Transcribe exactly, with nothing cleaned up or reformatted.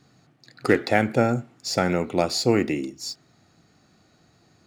Grantantha cynoglossoides.